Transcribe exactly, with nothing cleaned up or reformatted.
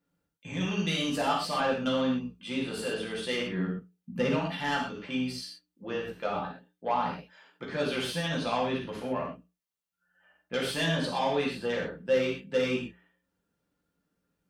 human beings outside of knowing Jesus as their Savior, they don't have the peace with God. Why? Because their sin is always before them. Their sin is always there. They, they,